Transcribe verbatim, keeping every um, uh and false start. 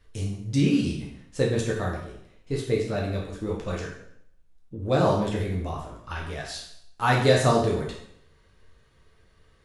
"Indeed," said Mister Carnegie, his face lighting up with real pleasure. "Well, Mister Higginbotham, I guess. I guess I'll do it."